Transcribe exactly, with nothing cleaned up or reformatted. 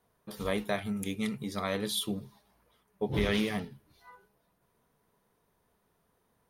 Weiterhin gegen Israel zu operieren.